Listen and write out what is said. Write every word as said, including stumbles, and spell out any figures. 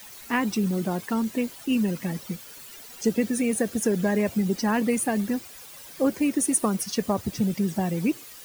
At ਜੀ ਮੇਲ dot ਕੌਮ 'ਤੇ ਈਮੇਲ ਕਰਕੇ। ਜਿੱਥੇ ਤੁਸੀਂ ਇਸ ਐਪੀਸੋਡ ਬਾਰੇ ਆਪਣੇ ਵਿਚਾਰ ਦੇ ਸਕਦੇ ਹੋ, ਉੱਥੇ ਹੀ ਤੁਸੀਂ ਸਪਾਂਸਰਸ਼ਿਪ ਓਪਰਚੁਨਿਟੀਜ਼ ਬਾਰੇ ਵੀ